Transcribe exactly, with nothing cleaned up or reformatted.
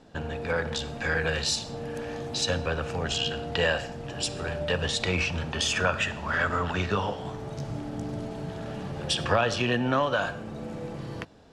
In the gardens of paradise, sent by the forces of death to spread devastation and destruction wherever we go. I'm surprised you didn't know that.